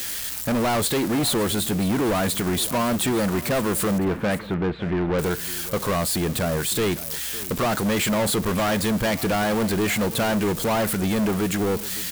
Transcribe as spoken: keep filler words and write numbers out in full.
and allow state resources to be utilized to respond to and recover from the effects of this severe weather across the entire state. The proclamation also provides impacted Iowans additional time to apply for the individual